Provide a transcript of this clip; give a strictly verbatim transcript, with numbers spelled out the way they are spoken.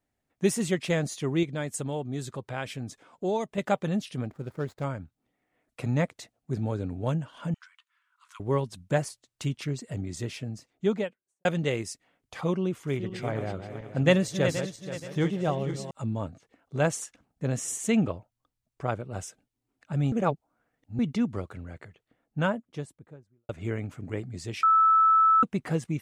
This is your chance to reignite some old musical passions or pick up an instrument for the first time. Connect with more than one hundred of the world's best teachers and musicians. You'll get seven days totally free to try it out. And then it's just thirty dollars a month, less than a single private lesson. I mean, you know, we do Broken Record, not just because we love hearing from great musicians, but because we